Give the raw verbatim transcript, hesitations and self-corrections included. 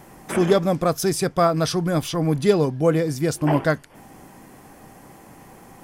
В судебном процессе по нашумевшему делу, более известному как